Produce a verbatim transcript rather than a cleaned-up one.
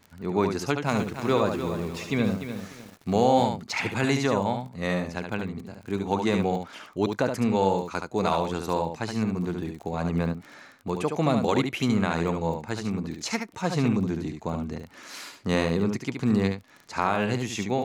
요거 이제 설탕을 이렇게 뿌려가지고 튀기면 뭐 잘 팔리죠. 예, 잘 팔립니다. 그리고 거기에 뭐 옷 같은 거 갖고 나오셔서 파시는 분들도 있고 아니면 뭐 조그만 머리핀이나 이런 거 파시는 분들, 책 파시는 분들도 있고 하는데 예, 이런 뜻깊은 일 잘 해주시고